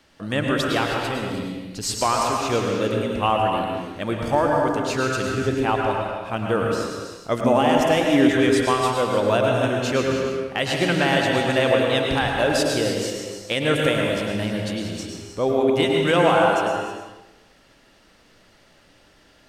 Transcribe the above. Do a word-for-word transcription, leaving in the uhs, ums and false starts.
members the opportunity to sponsor children living in poverty, and we partner with the church in Juticalpa, Honduras. Over the last eight years, we have sponsored over eleven hundred children. As you can imagine, we've been able to impact those kids and their families in the name of Jesus. But what we didn't realize